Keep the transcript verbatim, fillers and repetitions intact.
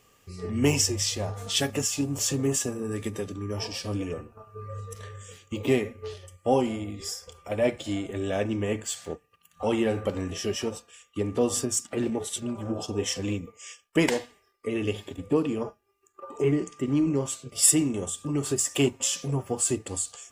Meses ya, ya casi once meses desde que terminó JoJo Leon. Y que hoy Araki en la Anime Expo, hoy era el panel de JoJo's, y entonces él mostró un dibujo de Jolene. Pero en el escritorio, él tenía unos diseños, unos sketches, unos bocetos